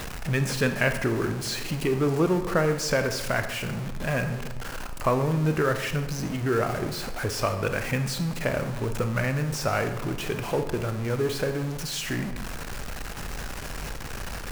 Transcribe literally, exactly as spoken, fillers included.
An instant afterwards, he gave a little cry of satisfaction, and, following the direction of his eager eyes, I saw that a hansom cab with a man inside, which had halted on the other side of the street,